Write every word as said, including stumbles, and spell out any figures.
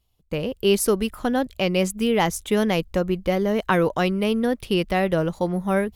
এই ছবিখনত N S D ৰাষ্ট্ৰীয় নাট্য বিদ্যালয় আৰু অন্যান্য থিয়েটাৰ দলসমূহৰ